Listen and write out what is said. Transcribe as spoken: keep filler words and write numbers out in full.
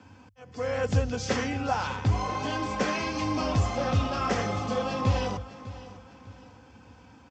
Prayers in the street light. Been spending most of the night.